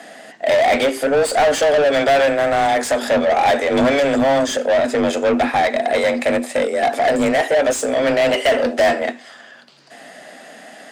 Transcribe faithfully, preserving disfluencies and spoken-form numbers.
اجيب فلوس او شغل من باب ان انا اكسب خبرة عادي. المهم ان هو وقتي مشغول بحاجة ايا كانت هي في انهي ناحية، بس المهم ان هي ناحية لقدام يعني.